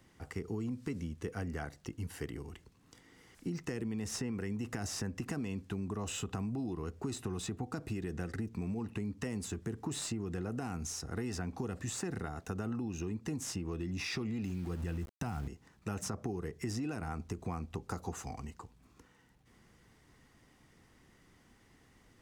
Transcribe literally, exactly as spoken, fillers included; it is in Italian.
o impedite agli arti inferiori. Il termine sembra indicasse anticamente un grosso tamburo, e questo lo si può capire dal ritmo molto intenso e percussivo della danza, resa ancora più serrata dall'uso intensivo degli scioglilingua dialettali, dal sapore esilarante quanto cacofonico.